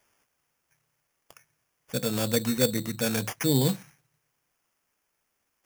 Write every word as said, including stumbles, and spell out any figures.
Get another gigabit Ethernet too.